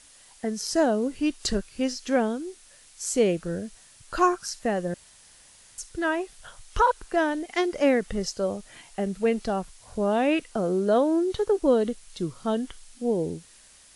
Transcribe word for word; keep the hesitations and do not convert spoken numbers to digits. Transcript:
And so he took his drum, saber, cock's feather, knife, pop gun, and air pistol, and went off quite alone to the wood to hunt wolves.